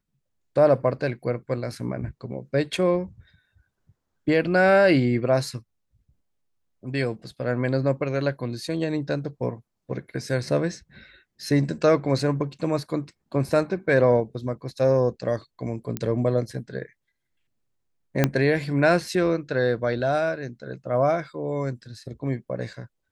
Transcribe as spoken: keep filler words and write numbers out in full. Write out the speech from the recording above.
toda la parte del cuerpo en la semana, como pecho, pierna y brazo. Digo, pues para al menos no perder la condición, ya ni tanto por, por crecer, ¿sabes? Sí he intentado como ser un poquito más con- constante, pero pues me ha costado trabajo como encontrar un balance entre, entre ir al gimnasio, entre bailar, entre el trabajo, entre estar con mi pareja.